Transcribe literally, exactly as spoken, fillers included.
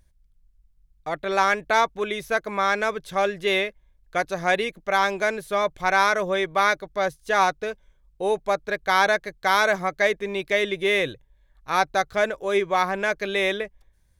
Atlanta पुलिसक मानब छल जे कचहरीक प्राङ्गणसँ फरार होयबाक पश्चात ओ पत्रकारक कार हँकैत निकलि गेल, आ तखन ओहि वाहनक लेल